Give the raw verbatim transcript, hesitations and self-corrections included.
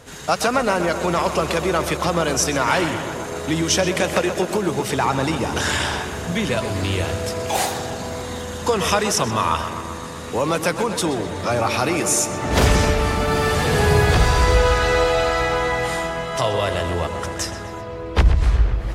أتمنى أن يكون عطلا كبيرا في قمر صناعي ليشارك الفريق كله في العملية. بلا أمنيات. كن حريصا معه. ومتى كنت غير حريص؟ طوال الوقت.